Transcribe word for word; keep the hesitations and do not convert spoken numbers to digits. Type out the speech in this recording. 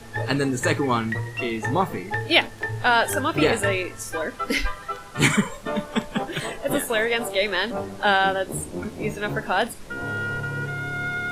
And then the second one is Muffy. Yeah. Uh, so Muffy yeah. is a slur. It's a slur against gay men. Uh, that's used enough for C O Ds.